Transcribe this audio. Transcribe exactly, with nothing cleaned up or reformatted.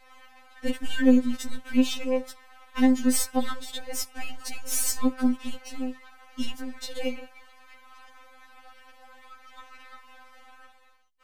But we really do appreciate and respond to his paintings so completely, even today.